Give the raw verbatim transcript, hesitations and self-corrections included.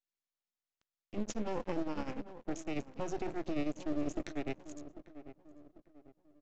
Intimate Online receives positive reviews from music critics.